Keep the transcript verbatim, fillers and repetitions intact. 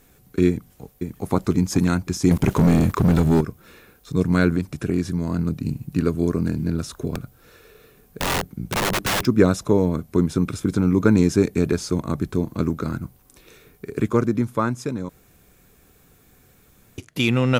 e, e ho fatto l'insegnante sempre come, come lavoro. Sono ormai al ventitreesimo anno di, di lavoro ne, nella scuola. Eh, a Giobiasco, poi mi sono trasferito nel Luganese e adesso abito a Lugano. Eh, ricordi d'infanzia ne ho. In un